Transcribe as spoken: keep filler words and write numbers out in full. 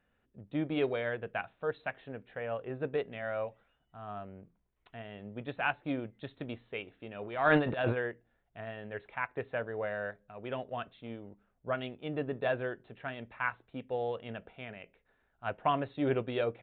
Do be aware that that first section of trail is a bit narrow, um, and we just ask you just to be safe. You know, we are in the desert, and there's cactus everywhere. Uh, we don't want you running into the desert to try and pass people in a panic. I promise you it'll be okay.